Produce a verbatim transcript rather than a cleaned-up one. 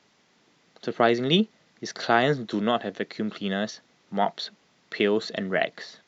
surprisingly his clients do not have vacuum cleaners mops pails and rags